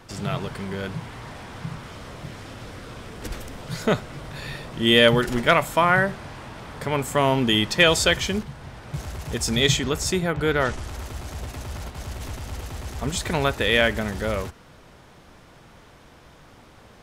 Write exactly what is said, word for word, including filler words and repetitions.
This is not looking good. Yeah, we're, we got a fire coming from the tail section. It's an issue. Let's see how good our... I'm just gonna let the A I gunner go.